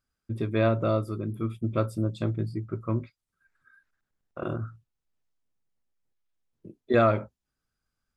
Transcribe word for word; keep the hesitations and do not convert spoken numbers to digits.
wer da so den fünften Platz in der Champions League bekommt. Äh, ja,